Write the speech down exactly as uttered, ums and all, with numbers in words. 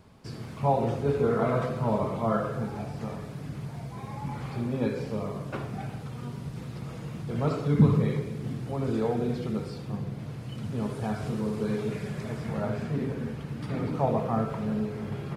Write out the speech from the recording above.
It's called a zither. I like to call it a heart. It's, uh, to me, it's uh, it must duplicate one of the old instruments from, you know, past civilizations. That's where I see it. It was called a harp. And